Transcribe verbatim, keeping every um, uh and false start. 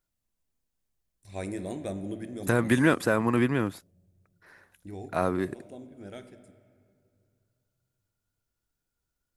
Hangi lan? Ben bunu bilmiyorum. Bu Sen nasıl bilmiyorum. soru? Sen bunu bilmiyor musun? Yok. Abi Anlat lan, bir merak ettim.